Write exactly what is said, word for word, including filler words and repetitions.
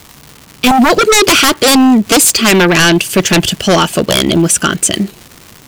And what would need to happen this time around for Trump to pull off a win in Wisconsin?